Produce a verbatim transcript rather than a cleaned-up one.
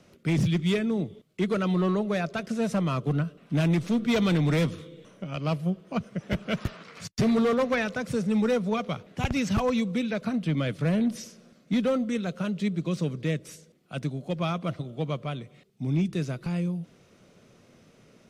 Payslip yenu iko na mlolongo ya taxes ama hakuna? Na ni fupi ama ni mrefu? Alafu si mlolongo ya taxes ni mrefu hapa. That is how you build a country, my friends. You don't build a country because of debts. Ati kukopa hapa na kukopa pale. Munite Zakayo,